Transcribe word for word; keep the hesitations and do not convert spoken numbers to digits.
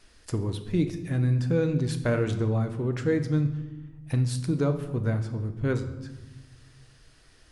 It was piqued and in turn disparaged the life of a tradesman and stood up for that of a peasant.